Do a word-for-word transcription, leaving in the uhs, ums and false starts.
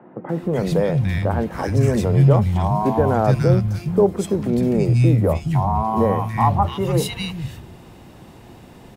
팔십 년대, 그러니까 한 사십 년 전이죠. 아, 그때 나왔던 소프트 비니 띠죠. 아, 네. 아, 확실히.